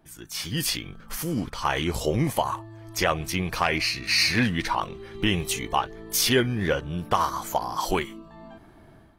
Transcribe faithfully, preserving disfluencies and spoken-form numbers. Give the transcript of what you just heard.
子齐请赴台弘法，讲经开始十余场，并举办千人大法会。